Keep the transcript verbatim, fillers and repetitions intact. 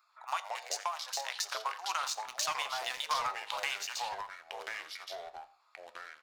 Mati Spacias Extremaduras ning Savimäe ja Ivalu Tudeivse Suva.